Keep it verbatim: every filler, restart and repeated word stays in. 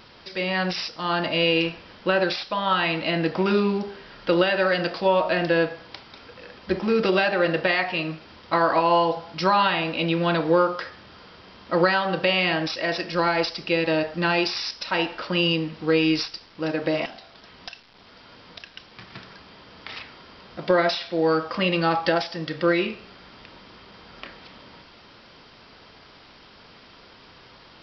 Bands on a leather spine, and the glue, the leather, and the claw, and the the glue, the leather, and the backing are all drying, and you want to work around the bands as it dries to get a nice, tight, clean, raised leather band. A brush for cleaning off dust and debris.